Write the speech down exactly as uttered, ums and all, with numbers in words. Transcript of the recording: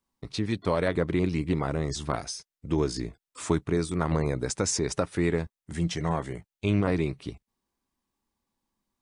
Vitória Gabrieli Guimarães Vaz, doze, foi preso na manhã desta sexta-feira, vinte e nove, em Mairenque.